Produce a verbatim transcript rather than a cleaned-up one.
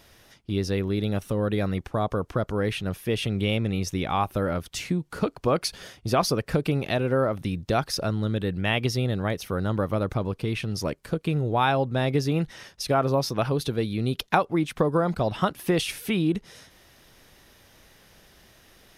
He is a leading authority on the proper preparation of fish and game, and he's the author of two cookbooks. He's also the cooking editor of the Ducks Unlimited magazine and writes for a number of other publications like Cooking Wild magazine. Scott is also the host of a unique outreach program called Hunt Fish Feed.